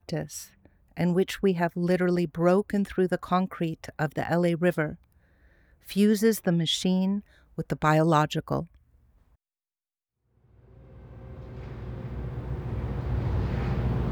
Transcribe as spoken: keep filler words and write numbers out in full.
practice in which we have literally broken through the concrete of the L A River fuses the machine with the biological.